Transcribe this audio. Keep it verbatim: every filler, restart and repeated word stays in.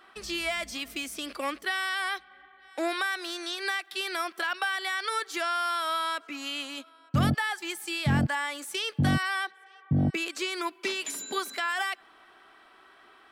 Hoje é difícil encontrar uma menina que não trabalha no job, todas viciadas em cinta, pedindo pix pros caras.